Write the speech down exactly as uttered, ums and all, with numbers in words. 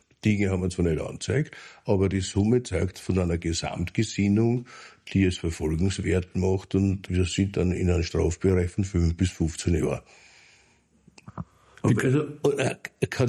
Dinge haben wir zwar nicht angezeigt, aber die Summe zeigt von einer Gesamtgesinnung, die es verfolgenswert macht, und wir sind dann in einem Strafbereich von fünf bis fünfzehn Jahren. Also,